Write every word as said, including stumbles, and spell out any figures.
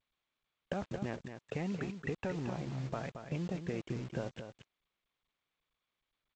Toughness can be determined by integrating the